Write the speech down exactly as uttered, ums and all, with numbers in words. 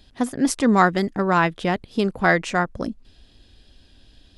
"Hasn't Mister Marvin arrived yet?" he inquired sharply.